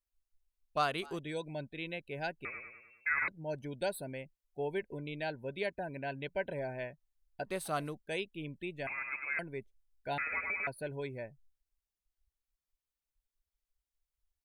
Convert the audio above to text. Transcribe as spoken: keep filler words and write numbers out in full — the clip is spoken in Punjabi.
ਭਾਰੀ ਉਦਯੋਗ ਮੰਤਰੀ ਨੇ ਕਿਹਾ ਕਿ ਭਾਰਤ ਮੌਜੂਦਾ ਸਮੇਂ ਕੋਵਿਡ ਉੱਨੀ ਨਾਲ ਵਧੀਆ ਢੰਗ ਨਾਲ ਨਿਪਟ ਰਿਹਾ ਹੈ ਅਤੇ ਸਾਨੂੰ ਕਈ ਕੀਮਤੀ ਜਾਨਾਂ ਬਚਾਉਣ ਵਿੱਚ ਕਾਮਯਾਬੀ ਹਾਸਲ ਹੋਈ ਹੈ।